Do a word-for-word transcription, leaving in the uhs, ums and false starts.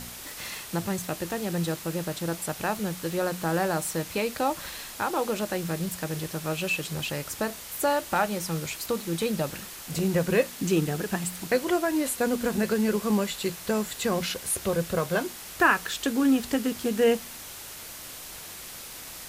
Na Państwa pytania będzie odpowiadać radca prawny Wioletta Lelas-Piejko, a Małgorzata Iwanicka będzie towarzyszyć naszej ekspertce. Panie są już w studiu. Dzień dobry. Dzień dobry. Dzień dobry Państwu. Regulowanie stanu prawnego nieruchomości to wciąż spory problem? Tak, szczególnie wtedy, kiedy